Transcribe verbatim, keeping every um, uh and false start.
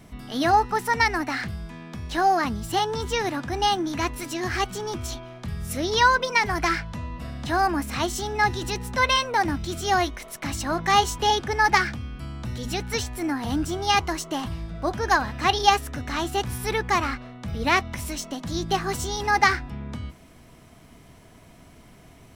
ようこそなのだ。今日はにせんにじゅうろくねんにがつじゅうはちにち水曜日なのだ。今日も最新の技術トレンドの記事をいくつか紹介していくのだ。技術室のエンジニアとして僕が分かりやすく解説するからリラックスして聞いてほしいのだ。